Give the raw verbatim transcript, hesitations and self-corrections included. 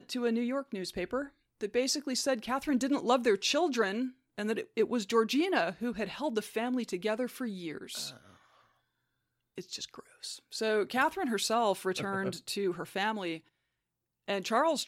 to a New York newspaper that basically said Catherine didn't love their children and that it, it was Georgina who had held the family together for years. Uh. It's just gross. So Catherine herself returned to her family, and Charles